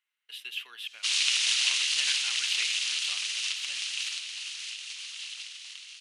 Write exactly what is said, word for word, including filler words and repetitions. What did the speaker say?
this for a spell, while the dinner conversation moves on to other things.